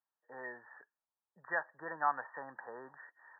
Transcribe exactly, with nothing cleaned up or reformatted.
is just getting on the same page